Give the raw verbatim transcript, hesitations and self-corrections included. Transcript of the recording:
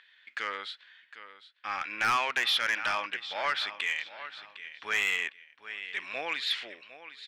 Because, because uh, now they're shutting down the bars again. But the mall is full.